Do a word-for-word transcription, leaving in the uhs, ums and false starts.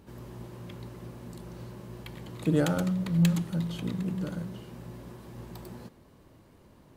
Criar uma atividade.